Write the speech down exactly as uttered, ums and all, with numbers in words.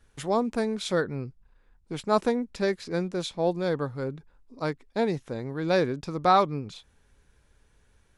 There's one thing certain. There's nothing takes in this whole neighborhood like anything related to the Bowdens.